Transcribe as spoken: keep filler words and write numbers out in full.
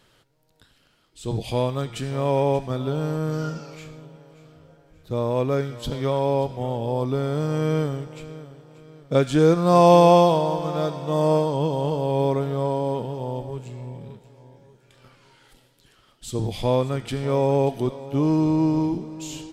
سبحانك يا ملك تعاليت يا مالك أجرنا من النار يا مجيب سبحانك يا قدوس